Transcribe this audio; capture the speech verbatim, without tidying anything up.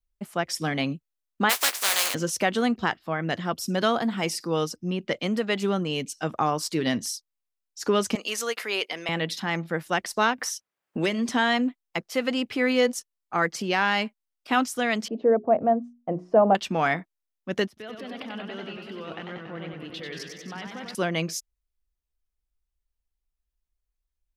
MyFlexLearning. MyFlexLearning is a scheduling platform that helps middle and high schools meet the individual needs of all students. Schools can easily create and manage time for flex blocks, win time, activity periods, R T I, counselor and teacher appointments, and so much more. With its built-in accountability tool and reporting features, MyFlexLearning